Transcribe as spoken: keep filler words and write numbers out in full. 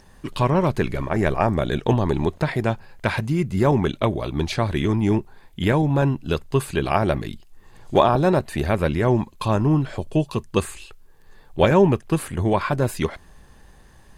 قررت الجمعية العامة للأمم المتحدة تحديد يوم الأول من شهر يونيو يوماً للطفل العالمي، وأعلنت في هذا اليوم قانون حقوق الطفل. ويوم الطفل هو حدث يحتفل